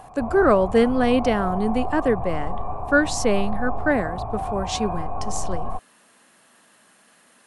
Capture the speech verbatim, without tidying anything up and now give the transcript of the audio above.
The girl then lay down in the other bed, first saying her prayers before she went to sleep.